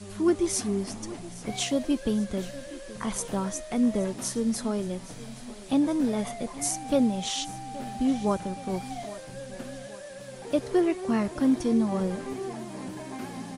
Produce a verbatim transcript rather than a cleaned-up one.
Food is used, it should be painted, as dust and dirt soon soil it, and unless it's finished, be waterproof. It will require continual